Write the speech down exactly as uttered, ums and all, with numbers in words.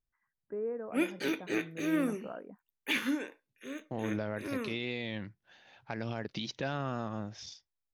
pero a los artistas menos todavía. O la verdad que a los artistas